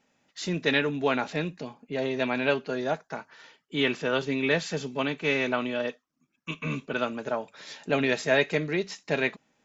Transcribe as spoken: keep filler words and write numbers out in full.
sin tener un buen acento y ahí de manera autodidacta. Y el C dos de inglés se supone que la universidad, perdón, me trago, la Universidad de Cambridge te recomienda